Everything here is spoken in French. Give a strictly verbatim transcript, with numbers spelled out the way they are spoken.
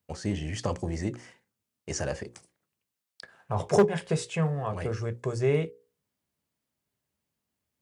pensé, j'ai juste improvisé et ça l'a fait. Alors, première question euh, ouais. que je voulais te poser.